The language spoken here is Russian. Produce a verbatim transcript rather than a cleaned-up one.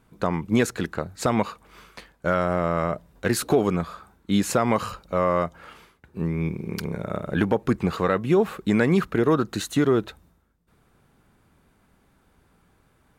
там несколько самых э, рискованных и самых э, э, любопытных воробьев, и на них природа тестирует